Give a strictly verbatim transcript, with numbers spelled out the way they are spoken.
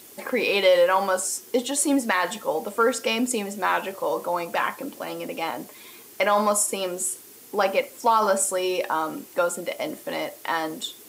created, it almost, it just seems magical. The first game seems magical, going back and playing it again. It almost seems like it flawlessly um, goes into infinite, and